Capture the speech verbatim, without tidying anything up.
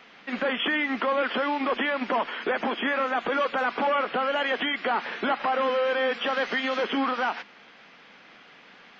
treinta y cinco del segundo tiempo, le pusieron la pelota a la puerta del área chica, la paró de derecha, definió de zurda.